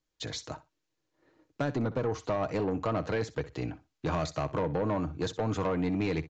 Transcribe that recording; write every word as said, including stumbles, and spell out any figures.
Päätimme perustaa Ellun Kanat Respectin ja haastaa pro bonon ja sponsoroinnin mieli